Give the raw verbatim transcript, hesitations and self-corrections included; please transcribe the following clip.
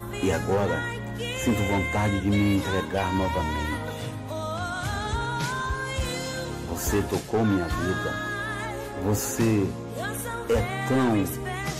E agora sinto vontade de me entregar novamente. Você tocou minha vida. Você é tão